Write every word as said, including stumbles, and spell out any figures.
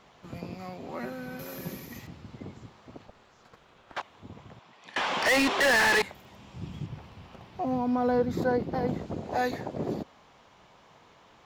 away. Hey, daddy. Oh, my lady say, hey, hey.